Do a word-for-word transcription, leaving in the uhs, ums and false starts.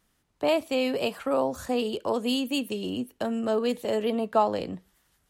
Beth yw eich rôl chi o ddydd i ddydd ym mywyd yr unigolyn?